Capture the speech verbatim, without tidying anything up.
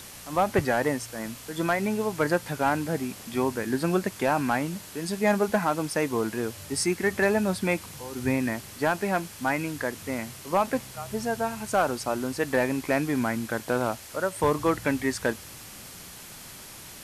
हम वहाँ पे जा रहे हैं इस टाइम। तो जो माइनिंग है वो बड़ा थकान भरी जॉब है। लुजंग बोलता क्या माइन? प्रिंस सुफियान बोलता हाँ तुम सही बोल रहे हो। जो सीक्रेट ट्रेल है उसमें एक और वेन है जहाँ पे हम माइनिंग करते हैं। तो वहाँ पे काफी ज्यादा हजारों सालों से ड्रैगन क्लैन भी माइन करता था और अब फोर गॉड कंट्रीज कर